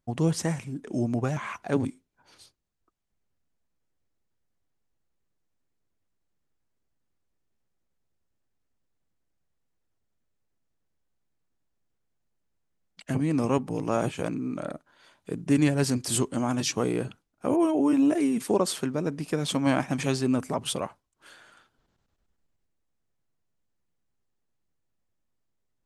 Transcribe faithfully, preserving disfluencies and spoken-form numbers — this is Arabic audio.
موضوع سهل ومباح قوي. امين يا رب والله، عشان الدنيا لازم تزق معانا شوية، أو ونلاقي فرص في البلد دي كده، عشان ما- احنا مش عايزين نطلع بصراحة.